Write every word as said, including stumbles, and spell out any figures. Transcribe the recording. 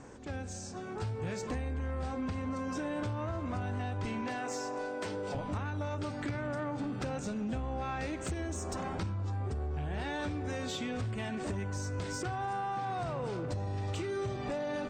Stress. There's danger of me losing all of my happiness. For I love a girl who doesn't know I exist, and this you can fix. So Cupid,